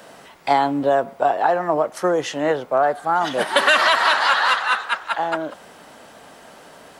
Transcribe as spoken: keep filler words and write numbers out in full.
And uh, I don't know what fruition is, but I found it. And